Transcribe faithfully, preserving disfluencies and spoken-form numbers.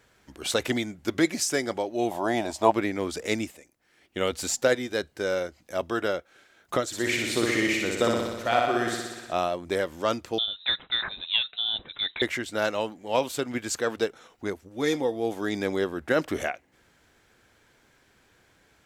Like, I mean, the biggest thing about Wolverine is nobody knows anything. You know, it's a study that uh, Alberta Conservation Association has done with trappers. Uh, they have run pull pictures and that. And all, all of a sudden, we discovered that we have way more Wolverine than we ever dreamt we had.